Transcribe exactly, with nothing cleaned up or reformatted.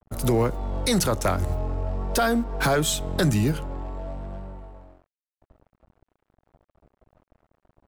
door Intratuin. Tuin, huis en dier.